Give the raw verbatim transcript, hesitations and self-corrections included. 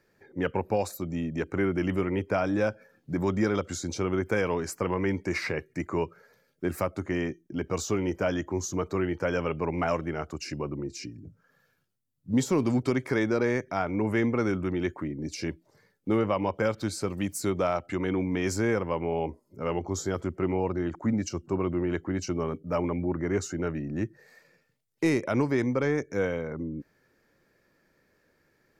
mi ha proposto di, di aprire Deliveroo in Italia, devo dire la più sincera verità, ero estremamente scettico del fatto che le persone in Italia, i consumatori in Italia avrebbero mai ordinato cibo a domicilio. Mi sono dovuto ricredere a novembre del duemilaquindici. Noi avevamo aperto il servizio da più o meno un mese, eravamo, avevamo consegnato il primo ordine il quindici ottobre duemilaquindici da, da un'hamburgeria sui Navigli, e a novembre ehm,